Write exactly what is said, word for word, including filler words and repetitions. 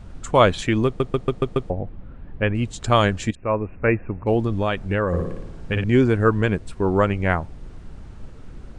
Twice she looked, looked, looked, looked, looked, looked, and each time she saw the space of golden light narrowed, and knew that her minutes were running out.